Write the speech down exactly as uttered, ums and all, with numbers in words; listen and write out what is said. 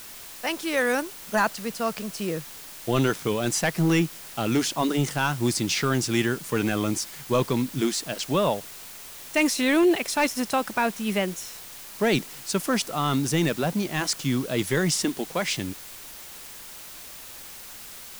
Thank you, Jeroen. Glad to be talking to you. Wonderful. And secondly, uh, Loes Andringa, who is insurance leader for the Netherlands. Welcome, Loes, as well. Thanks, Jeroen. Excited to talk about the event. Great. So first, um, Zeynep, let me ask you a very simple question.